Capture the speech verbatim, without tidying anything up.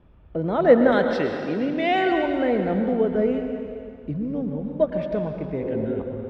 அதனால என்ன ஆச்சு? இனிமேல் உன்னை நம்புவதை இன்னும் ரொம்ப கஷ்டமாக்கிட்டே கண்ணா.